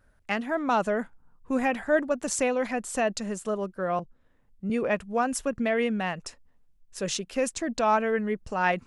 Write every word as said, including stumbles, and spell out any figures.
And her mother, who had heard what the sailor had said to his little girl, knew at once what Mary meant, so she kissed her daughter and replied,